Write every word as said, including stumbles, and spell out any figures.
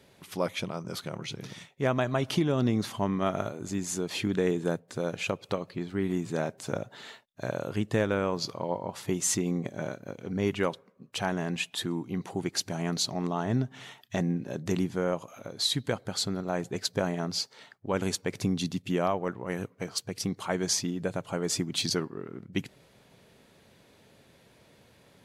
reflection on this conversation? Yeah, my, my key learnings from uh, these uh, few days at uh, Shop Talk is really that uh, uh, retailers are, are facing uh, a major challenge to improve experience online and uh, deliver a super personalized experience while respecting G D P R, while respecting privacy, data privacy, which is a big